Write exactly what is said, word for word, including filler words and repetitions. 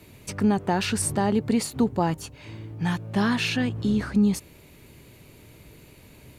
к Наташе стали приступать. Наташа их не